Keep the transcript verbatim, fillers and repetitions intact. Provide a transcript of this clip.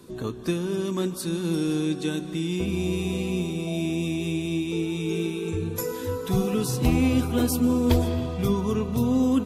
Kau teman sejati, tulus ikhlasmu, luhur budi.